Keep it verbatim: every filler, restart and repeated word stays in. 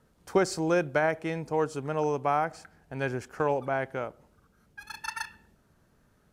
Twist the lid back in towards the middle of the box and then just curl it back up.